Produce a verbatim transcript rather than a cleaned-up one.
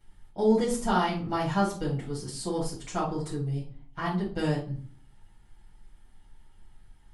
All this time my husband was a source of trouble to me and a burden.